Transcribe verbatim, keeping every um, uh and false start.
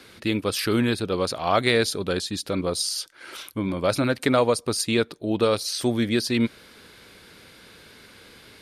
irgendwas Schönes oder was Arges oder es ist dann was, man weiß noch nicht genau, was passiert oder so wie wir es eben